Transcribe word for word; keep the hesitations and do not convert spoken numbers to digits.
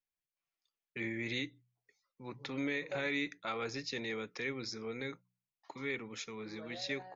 Ibi biri butume hari abazikeneye batari buzibone kubera ubushobozi buke